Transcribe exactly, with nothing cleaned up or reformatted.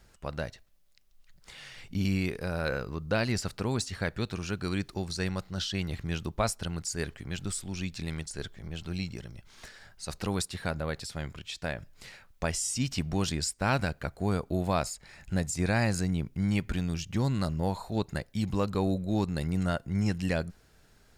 впадать. И э, вот далее со второго стиха Петр уже говорит о взаимоотношениях между пастором и церковью, между служителями церкви, между лидерами. Со второго стиха давайте с вами прочитаем. «Пасите Божье стадо, какое у вас, надзирая за ним непринужденно, но охотно и благоугодно, не, на, не для